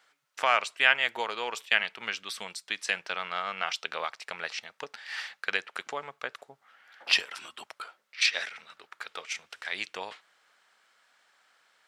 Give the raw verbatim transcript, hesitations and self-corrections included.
Това разстояние е горе-долу разстоянието между Слънцето и центъра на нашата галактика, Млечния път, където какво има, Петко? Черна дупка. Черна дупка, точно така. И то